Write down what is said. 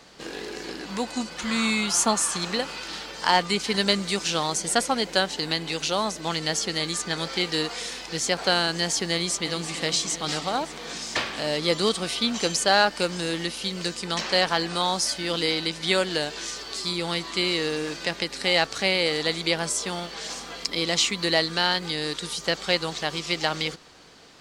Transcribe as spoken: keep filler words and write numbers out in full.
beaucoup plus sensibles à des phénomènes d'urgence. Et ça, c'en est un phénomène d'urgence. Bon, les nationalismes, la montée de, de certains nationalismes et donc du fascisme en Europe. Euh, il y a d'autres films comme ça, comme le film documentaire allemand sur les, les viols qui ont été euh, perpétrés après la libération et la chute de l'Allemagne, euh, tout de suite après donc l'arrivée de l'armée russe.